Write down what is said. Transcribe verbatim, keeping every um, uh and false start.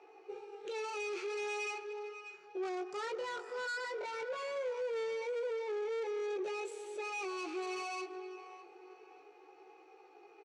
وقد خاب من